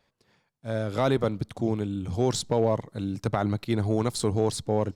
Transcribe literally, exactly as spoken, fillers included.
آه غالبا بتكون الهورس باور تبع الماكينة هو نفسه الهورس باور